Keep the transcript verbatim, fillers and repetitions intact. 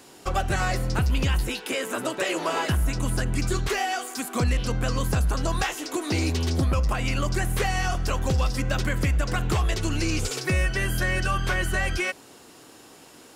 Pra trás, as minhas riquezas não tenho mais. Nasci com o sangue de Deus, fui escolhido pelo céu, então não mexe comigo. O meu pai enlouqueceu, trocou a vida perfeita pra comer do lixo. Vive sendo perseguido.